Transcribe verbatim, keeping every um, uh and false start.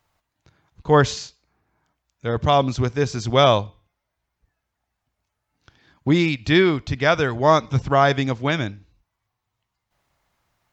Of course, there are problems with this as well. We do together want the thriving of women.